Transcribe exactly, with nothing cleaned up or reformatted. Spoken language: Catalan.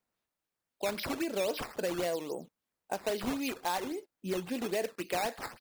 Quan sigui ros, traieu-lo, afegiu-hi all i el julivert picat